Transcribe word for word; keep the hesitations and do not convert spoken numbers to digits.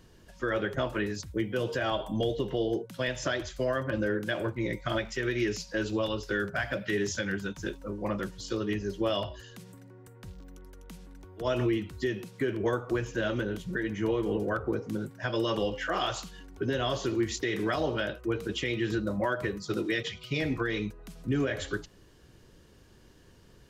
for other companies. We built out multiple plant sites for them and their networking and connectivity as, as well as their backup data centers. That's at one of their facilities as well. One, we did good work with them and it was very enjoyable to work with them and have a level of trust. But then also we've stayed relevant with the changes in the market so that we actually can bring new expertise.